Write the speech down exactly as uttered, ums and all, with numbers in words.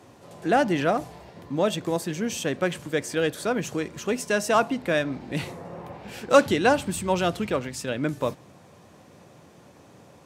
là déjà, moi j'ai commencé le jeu, je savais pas que je pouvais accélérer et tout ça, mais je trouvais, je trouvais que c'était assez rapide quand même. Mais... ok, là je me suis mangé un truc alors que j'ai accéléré, même pas.